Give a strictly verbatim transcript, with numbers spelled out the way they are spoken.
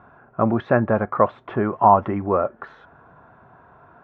and we'll send that across to R D Works.